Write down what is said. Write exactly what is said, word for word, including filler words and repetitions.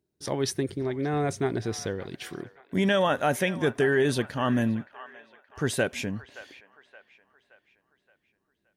was always thinking like, no, that's not necessarily true. Well, you know, I, I think that there is a common perception